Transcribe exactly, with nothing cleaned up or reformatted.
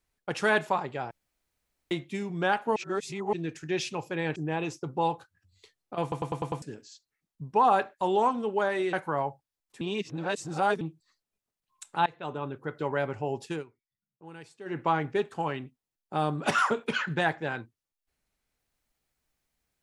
a TradFi guy. I do macro zero in the traditional finance, and that is the bulk of, of, of, of this. But along the way, macro, to me, investors, I fell down the crypto rabbit hole too. When I started buying Bitcoin um, back then,